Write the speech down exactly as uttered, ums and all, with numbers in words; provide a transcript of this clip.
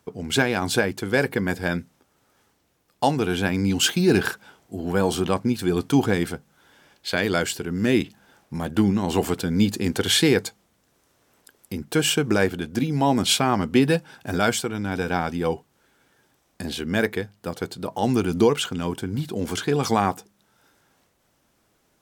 om zij aan zij te werken met hen. Anderen zijn nieuwsgierig, hoewel ze dat niet willen toegeven. Zij luisteren mee, maar doen alsof het hen niet interesseert. Intussen blijven de drie mannen samen bidden en luisteren naar de radio. En ze merken dat het de andere dorpsgenoten niet onverschillig laat.